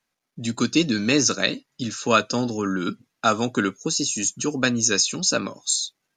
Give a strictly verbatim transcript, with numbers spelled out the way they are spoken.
Du côté de Mézeray, il faut attendre le avant que le processus d'urbanisation s'amorce.